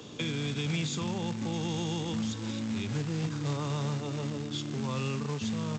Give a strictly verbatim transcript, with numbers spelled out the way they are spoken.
de mis ojos que me dejas cual rosa.